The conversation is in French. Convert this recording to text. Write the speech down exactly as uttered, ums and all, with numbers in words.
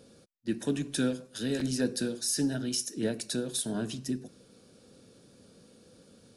Des producteurs, réalisateurs, scénaristes et acteurs sont invités pour